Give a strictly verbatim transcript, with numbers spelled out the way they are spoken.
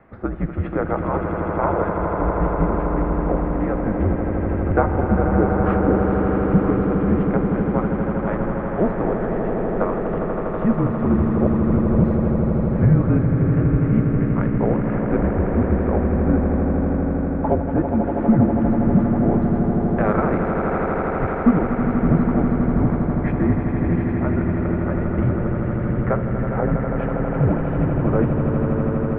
Solche Fischler Art Farbe sich dementsprechend auch mehr bewegen. Und da kommt dann wieder zum Sprung. Du könntest natürlich ganz einfach ein Ausdauertraining starten. Hier sollst du auch bewusst höhere Intensitäten mit einbauen, damit du wirklich auch diese komplette Füllung des Brustkorbs erreichst. Die Füllung des Brustkorbs mit Luft stellt nichts anderes als eine Dehnung für die ganzen beteiligten Strukturen hier im Bereich